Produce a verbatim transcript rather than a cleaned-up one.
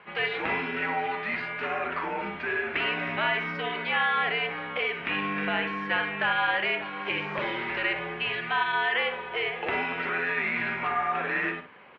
Sogno di star con te. Mi fai sognare e mi fai saltare e oltre il mare e oltre il mare.